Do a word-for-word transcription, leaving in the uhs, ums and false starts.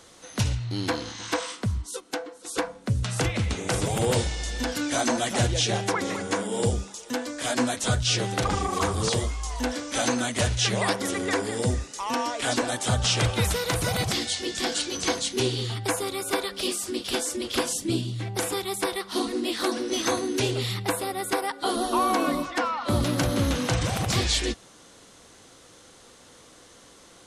Mm. Oh, can I get you? Oh, can I touch you? Oh, can I get you? Oh, can I touch you? I said, I said, touch me, touch me, touch me. I said, I said, kiss me, kiss me, kiss me. I said, I said, hold me, hold me, hold me. I said, I said, oh, oh, touch me.